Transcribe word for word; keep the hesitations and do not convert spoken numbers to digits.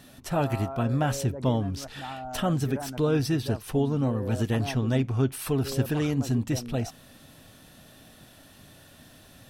targeted by massive bombs. Tons of explosives had fallen on a residential neighbourhood full of civilians and displaced.